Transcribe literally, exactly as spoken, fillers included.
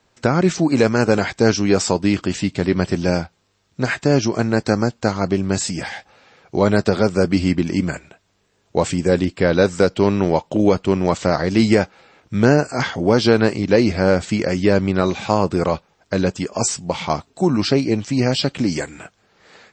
تعرف إلى ماذا نحتاج يا صديقي في كلمة الله؟ نحتاج أن نتمتع بالمسيح ونتغذى به بالإيمان، وفي ذلك لذة وقوة وفاعلية ما أحوجنا إليها في أيامنا الحاضرة التي أصبح كل شيء فيها شكليا.